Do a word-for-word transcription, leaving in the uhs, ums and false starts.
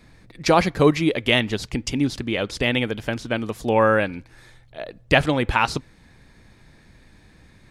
Josh Okogie, again, just continues to be outstanding at the defensive end of the floor and uh, definitely passable.